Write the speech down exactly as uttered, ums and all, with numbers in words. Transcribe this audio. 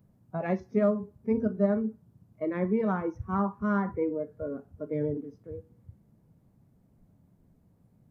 but I still think of them, and I realize how hard they work for, for their industry.